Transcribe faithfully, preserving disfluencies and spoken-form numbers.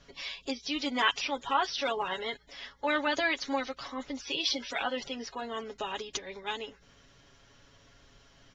is due to natural posture alignment or whether it's more of a compensation for other things going on in the body during running.